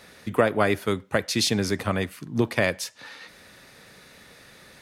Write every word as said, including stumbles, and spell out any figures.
a great way for practitioners to kind of look at